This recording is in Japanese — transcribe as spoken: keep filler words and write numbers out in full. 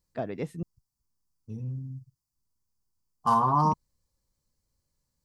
カルですね。えー、ああ。